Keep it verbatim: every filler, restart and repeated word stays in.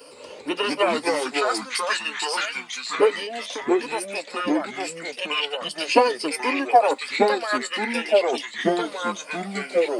Відрізняється сучасних стильних дизайнів, надійністю і доступною вартістю. І відрізняється стильний коротший.